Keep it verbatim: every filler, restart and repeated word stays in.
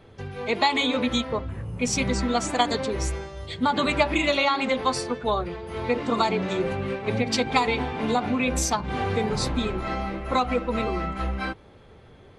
Ebbene io vi dico che siete sulla strada giusta, ma dovete aprire le ali del vostro cuore per trovare Dio e per cercare la purezza dello spirito, proprio come Lui.